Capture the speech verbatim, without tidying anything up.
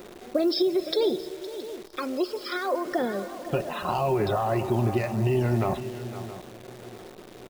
when she's asleep. And this is how it will go. But how is I going to get near enough?